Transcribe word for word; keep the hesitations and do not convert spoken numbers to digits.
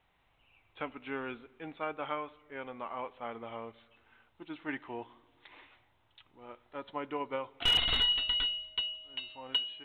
temperature is inside the house and on the outside of the house, which is pretty cool. But that's my doorbell. I just wanted to share.